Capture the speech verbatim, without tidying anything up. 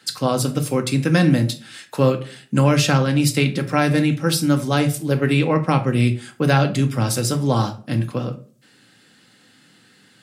clause of the fourteenth Amendment, quote, nor shall any state deprive any person of life, liberty, or property without due process of law, end quote.